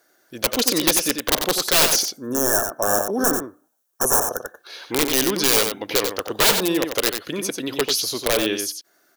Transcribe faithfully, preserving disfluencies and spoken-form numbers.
И, допустим, если пропускать не ужин, а завтрак, многие люди, во-первых, так удобнее, во-вторых, в принципе, не хочется с утра есть.